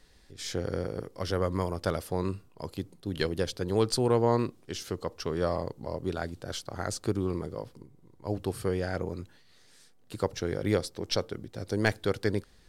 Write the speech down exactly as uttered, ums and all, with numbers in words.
és a zsebemben van a telefon, aki tudja, hogy este nyolc óra van, és fölkapcsolja a világítást a ház körül, meg az autóföljáron, kikapcsolja a riasztót, stb. Tehát, hogy megtörténik.